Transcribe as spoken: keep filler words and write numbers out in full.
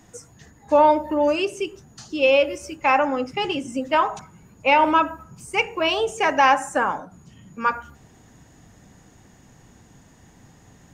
conclui-se que eles ficaram muito felizes. Então, é uma sequência da ação, uma